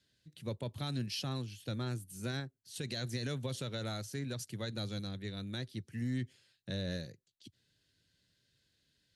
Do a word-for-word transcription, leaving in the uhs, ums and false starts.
qui ne va pas prendre une chance justement en se disant ce gardien-là va se relancer lorsqu'il va être dans un environnement qui est plus... Euh, qui...